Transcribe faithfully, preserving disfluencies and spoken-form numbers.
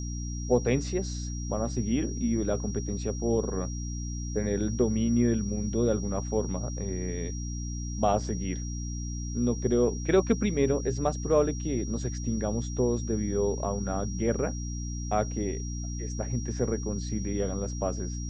potencias van a seguir y la competencia por tener el dominio del mundo de alguna forma eh, va a seguir. No creo, creo que primero es más probable que nos extingamos todos debido a una guerra, a que esta gente se reconcilie y hagan las paces